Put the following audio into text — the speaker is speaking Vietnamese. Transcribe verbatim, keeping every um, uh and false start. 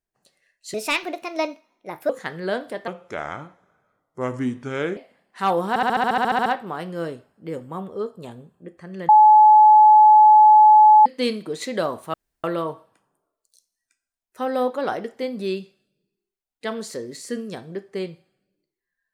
Sự sáng của Đức Thánh Linh là phước hạnh lớn cho tất cả. Và vì thế, hầu hết, hết, hết, hết mọi người đều mong ước nhận Đức Thánh Linh. Đức tin của sứ đồ Phaolô. Phaolô có loại đức tin gì? Trong sự xưng nhận đức tin,